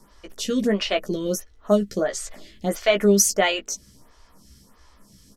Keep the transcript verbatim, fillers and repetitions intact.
Children check laws hopeless as federal, state